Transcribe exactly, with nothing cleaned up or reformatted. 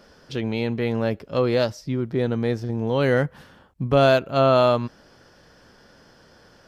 me and being like, oh yes, you would be an amazing lawyer. But um,